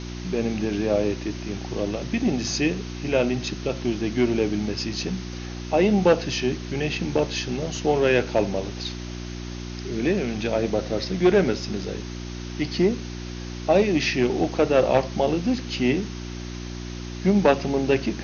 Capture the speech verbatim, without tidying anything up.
benim de riayet ettiğim kurallar. Birincisi, hilalin çıplak gözle görülebilmesi için ayın batışı güneşin batışından sonraya kalmalıdır. Öyle ya, önce ay batarsa göremezsiniz ayı. İki, ay ışığı o kadar artmalıdır ki gün batımındaki